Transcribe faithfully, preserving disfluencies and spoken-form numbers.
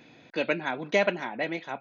เกิดปัญหาคุณแก้ปัญหาได้ไหมครับ